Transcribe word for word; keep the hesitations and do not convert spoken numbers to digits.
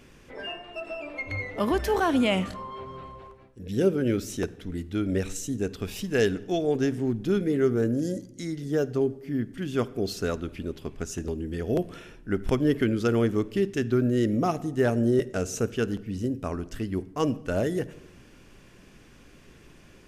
Retour arrière. Bienvenue aussi à tous les deux, merci d'être fidèles au rendez-vous de Mélomanie. Il y a donc eu plusieurs concerts depuis notre précédent numéro. Le premier que nous allons évoquer était donné mardi dernier à Saint-Pierre-des-Cuisines par le trio Antaï.